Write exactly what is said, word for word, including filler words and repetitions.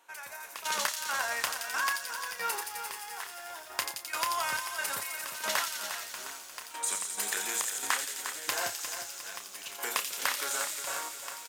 Something that is